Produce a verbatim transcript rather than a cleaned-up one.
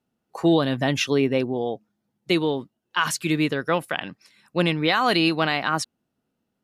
cool and eventually they will they will ask you to be their girlfriend. When in reality, when I ask